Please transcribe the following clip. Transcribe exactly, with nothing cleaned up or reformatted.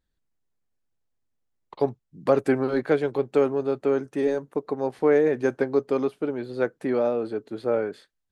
Compartir mi ubicación con todo el mundo todo el tiempo. ¿Cómo fue? Ya tengo todos los permisos activados, ya tú sabes.